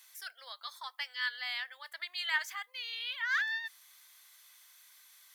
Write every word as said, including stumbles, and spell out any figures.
สุดหลัวก็ขอแต่งงานแล้วนึกว่าจะไม่มีแล้วชาตินี้